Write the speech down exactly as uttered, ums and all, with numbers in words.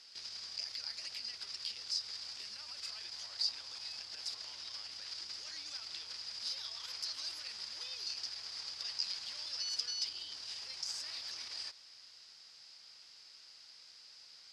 I, I gotta connect with the kids. And not my private parts, you know, like, that's for online. But what are you out doing? Yo, I'm delivering weed. But you're only like thirteen. Exactly.